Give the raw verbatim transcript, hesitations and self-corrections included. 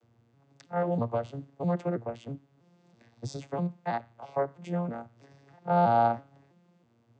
Uh, one more question. One more Twitter question. This is from at Harp Jonah. Uh,